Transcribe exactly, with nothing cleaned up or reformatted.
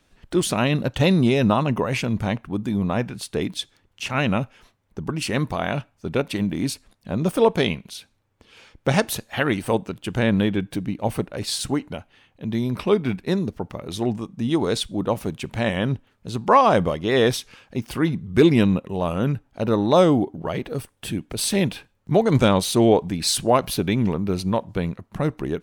to sign a ten-year non-aggression pact with the United States, China, the British Empire, the Dutch Indies, and the Philippines. Perhaps Harry felt that Japan needed to be offered a sweetener, and he included in the proposal that the U S would offer Japan, as a bribe, I guess, a three billion dollars loan at a low rate of two percent. Morgenthau saw the swipes at England as not being appropriate,